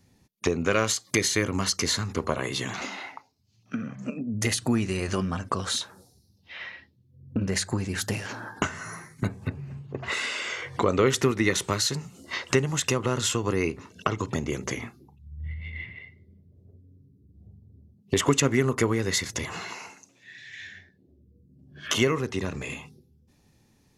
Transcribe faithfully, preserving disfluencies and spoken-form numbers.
Tendrás que ser más que santo para ella. Descuide, don Marcos. Descuide usted. Cuando estos días pasen, tenemos que hablar sobre algo pendiente. Escucha bien lo que voy a decirte. Quiero retirarme